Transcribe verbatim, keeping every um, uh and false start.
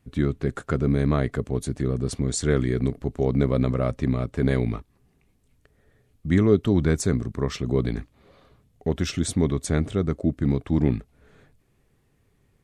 Tio tek kada me je majka podsjetila da smo je sreli jednog popodneva na vratima Ateneuma. Bilo je to u decembru prošle godine. Otišli smo do centra da kupimo turun.